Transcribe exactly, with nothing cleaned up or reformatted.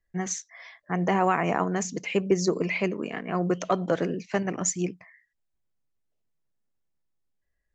ناس عندها وعي، او ناس بتحب الذوق الحلو يعني، او بتقدر الفن الاصيل.